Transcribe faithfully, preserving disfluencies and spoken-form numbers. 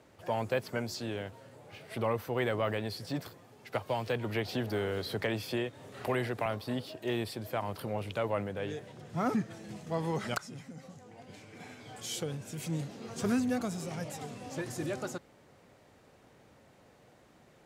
Pas en tête, même si euh, je suis dans l'euphorie d'avoir gagné ce titre, je perds pas en tête l'objectif de se qualifier pour les Jeux paralympiques et essayer de faire un très bon résultat, avoir une médaille. Hein? Bravo. Merci. C'est fini. Ça fait du bien quand ça s'arrête. C'est bien quand ça